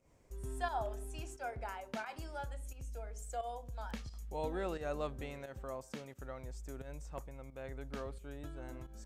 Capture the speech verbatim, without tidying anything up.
So, C-Store guy, why do you love the C-Store so much? Well, really, I love being there for all SUNY Fredonia students, helping them bag their groceries and